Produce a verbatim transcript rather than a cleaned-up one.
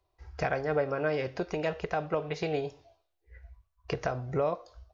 Caranya bagaimana? Yaitu tinggal kita blok di sini. Kita blok